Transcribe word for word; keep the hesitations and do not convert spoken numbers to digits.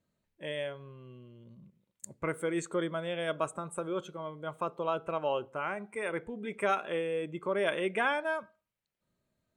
Ehm, preferisco rimanere abbastanza veloce come abbiamo fatto l'altra volta. Anche Repubblica eh, di Corea e Ghana.